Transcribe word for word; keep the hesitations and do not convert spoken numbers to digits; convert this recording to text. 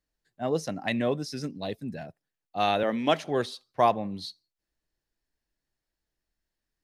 Now, listen, I know this isn't life and death. Uh, there are much worse problems